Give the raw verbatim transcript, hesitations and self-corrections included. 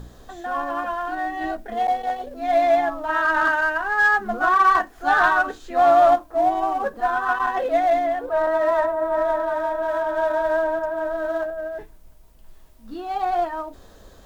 Прийняла младца в щеку дарила.